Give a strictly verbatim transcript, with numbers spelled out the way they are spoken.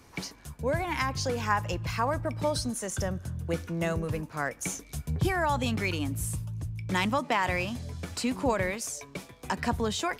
We're gonna actually have a powered propulsion system with no moving parts. Here are all the ingredients. nine volt battery, two quarters, a couple of short